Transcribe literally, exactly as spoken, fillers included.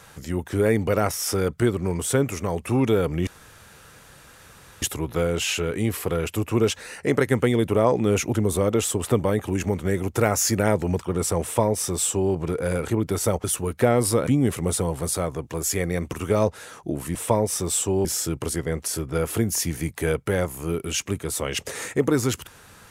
E o que embaraça Pedro Nuno Santos, na altura, Ministro das Infraestruturas. Em pré-campanha eleitoral, nas últimas horas, soube-se também que Luís Montenegro terá assinado uma declaração falsa sobre a reabilitação da sua casa. Vinha informação avançada pela C N N Portugal. Ouvi falsa sobre o vice-presidente da Frente Cívica pede explicações. Empresas